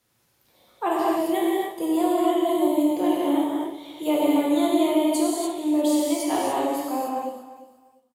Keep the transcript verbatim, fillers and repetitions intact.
Argentina tenía un gran rendimiento en lana y Alemania había hecho inversiones a gran escala.